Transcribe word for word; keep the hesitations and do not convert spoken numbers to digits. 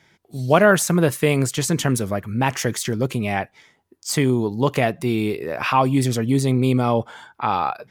what are some of the things, just in terms of like metrics you're looking at to look at the how users are using Mimo, uh,